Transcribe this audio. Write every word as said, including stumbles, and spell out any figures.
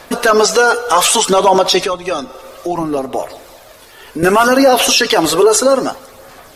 Bittamizda afsus, nadomat chekadigan o'rinlar bor. Nimalarga afsus chekamiz bilasizlarmi?